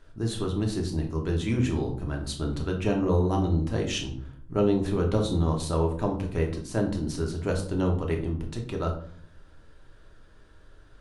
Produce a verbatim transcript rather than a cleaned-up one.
This was Missus Nickleby's usual commencement of a general lamentation, running through a dozen or so of complicated sentences addressed to nobody in particular.